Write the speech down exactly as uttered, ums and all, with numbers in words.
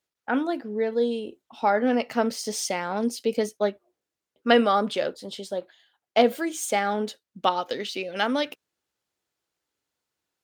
I'm, like, really hard when it comes to sounds because, like, my mom jokes and she's like, "Every sound bothers you," and I'm like